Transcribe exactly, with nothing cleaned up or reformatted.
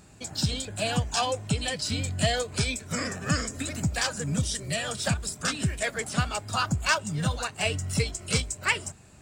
G L O in a G L E. fifty thousand new Chanel shopping spree. Every time I pop out, you know I A T E. Hey!